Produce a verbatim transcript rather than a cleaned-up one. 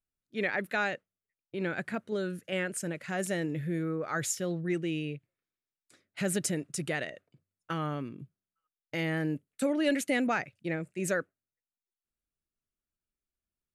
you know, I've got, you know, a couple of aunts and a cousin who are still really hesitant to get it. Um, and totally understand why. You know, these are